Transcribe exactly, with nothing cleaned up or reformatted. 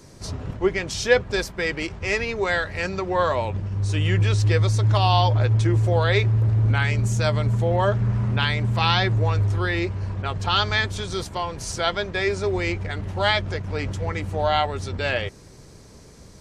We can ship this baby anywhere in the world. So you just give us a call at two four eight, nine seven four, nine five one three. Now, Tom answers his phone seven days a week and practically twenty-four hours a day.